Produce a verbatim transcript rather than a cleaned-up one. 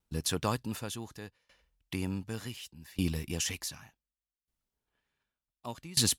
zu deuten versuchte, dem berichten viele ihr Schicksal. Auch dieses